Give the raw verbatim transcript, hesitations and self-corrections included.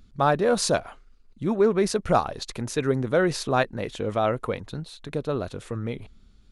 My dear sir, you will be surprised, considering the very slight nature of our acquaintance, to get a letter from me.